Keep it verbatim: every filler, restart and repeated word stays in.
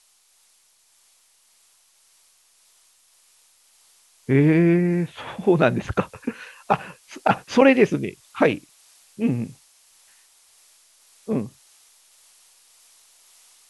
ええ、そうなんですか。あ、そあ、それですね。はい。うん、うん、